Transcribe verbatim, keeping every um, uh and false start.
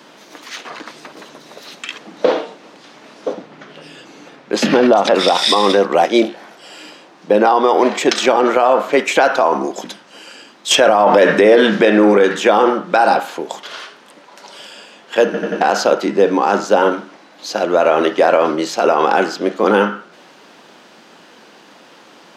بسم الله الرحمن الرحیم. به نام اون که جان را فکرت آموخت، چراغ دل به نور جان برافروخت. خدمت اساتید معظم، سروران گرامی سلام عرض می کنم.